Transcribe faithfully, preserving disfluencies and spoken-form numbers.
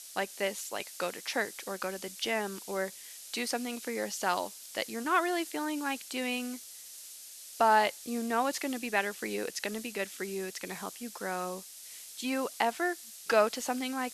like this, like go to church or go to the gym or do something for yourself that you're not really feeling like doing, but you know it's going to be better for you, it's going to be good for you, it's going to help you grow. Do you ever go to something like